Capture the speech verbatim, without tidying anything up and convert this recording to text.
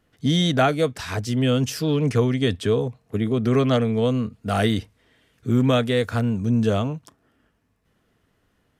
이 낙엽 다 지면 추운 겨울이겠죠. 그리고 늘어나는 건 나이, 음악에 간 문장.